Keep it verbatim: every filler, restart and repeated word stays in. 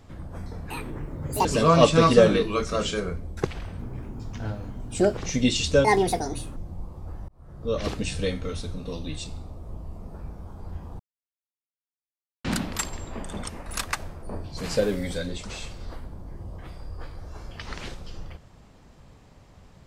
O zaman alttakilerle uzak karşı eve. Şu, şu geçişler daha yumuşak olmuş. altmış frame per second olduğu için. Sesler de bir güzelleşmiş.